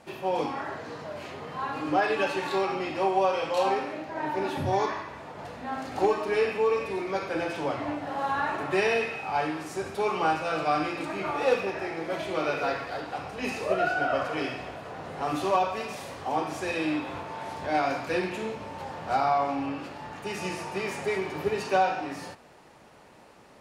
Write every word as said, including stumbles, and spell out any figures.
Food. My leadership told me, don't worry about it. You finish food, go train for it, you will make the next one. Today, I told myself I need to keep everything to make sure that I, I at least finish number three. I'm so happy. I want to say uh, thank you. Um, this is this thing to finish that is